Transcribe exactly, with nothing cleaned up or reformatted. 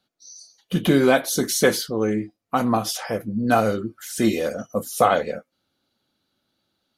To do that successfully, I must have no fear of failure.